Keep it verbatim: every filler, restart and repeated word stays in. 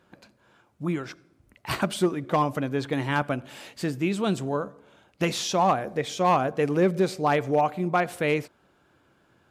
We are absolutely confident this is going to happen. It says these ones were, they saw it, they saw it, they lived this life walking by faith.